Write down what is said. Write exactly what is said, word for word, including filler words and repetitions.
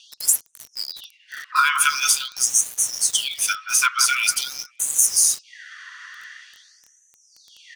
I'm feminist. This episode is